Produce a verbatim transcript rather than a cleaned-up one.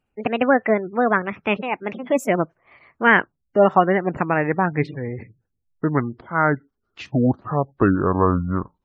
มันจะไม่ได้เวอร์เกินเวอร์วังนะแต่แค่มันแค่ช่วยเสริมแบบว่าตัวละครตัวนี้มันทำอะไรได้บ้างเฉยๆเป็นเหมือนท่าชูท่าเตะอะไรเงี้ย